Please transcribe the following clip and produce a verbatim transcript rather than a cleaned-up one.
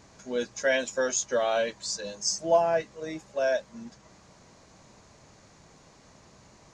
with transverse stripes and slightly flattened